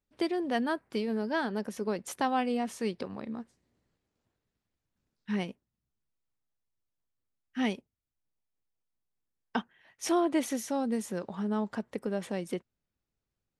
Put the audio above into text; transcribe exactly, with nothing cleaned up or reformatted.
ってるんだなっていうのが、なんかすごい伝わりやすいと思います。はい。はい。あ、そうです、そうです。お花を買ってください。ぜ